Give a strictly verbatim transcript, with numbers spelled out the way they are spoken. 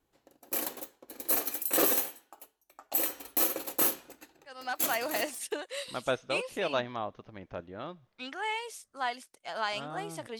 Ficando na praia o resto. Mas parece dar o que Enfim. lá em Malta também? Italiano? Inglês. Lá, eles, lá é inglês, Ah. você acredita?